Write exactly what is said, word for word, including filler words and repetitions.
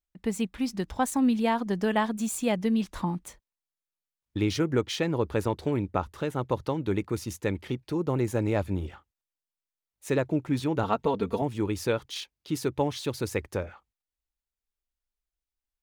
peser plus de trois cents milliards de dollars d'ici à deux mille trente. Les jeux blockchain représenteront une part très importante de l'écosystème crypto dans les années à venir. C'est la conclusion d'un rapport de Grand View Research, qui se penche sur ce secteur.